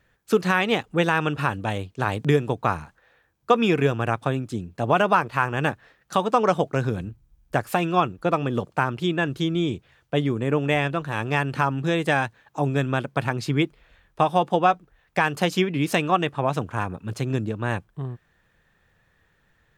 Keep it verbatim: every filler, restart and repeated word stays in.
สุดท้ายเนี่ยเวลามันผ่านไปหลายเดือนกว่าๆก็มีเรือมารับเขาจริงๆแต่ว่าระหว่างทางนั้นอ่ะเขาก็ต้องระหกระเหินจากไส้ง่อนก็ต้องไปหลบตามที่นั่นที่นี่ไปอยู่ในโรงแรมต้องหางานทำเพื่อที่จะเอาเงินมาประทังชีวิตเพราะเขาพบว่าการใช้ชีวิตอยู่ที่ไส้ง่อนในภาวะสงครามอ่ะมันใช้เงินเยอะมาก